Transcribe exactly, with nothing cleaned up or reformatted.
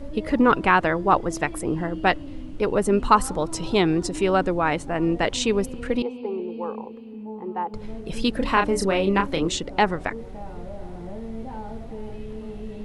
He could not gather what was vexing her, but it was impossible to him to feel otherwise than that she was the prettiest thing in the world, and that if he could have his way, nothing should ever vex her.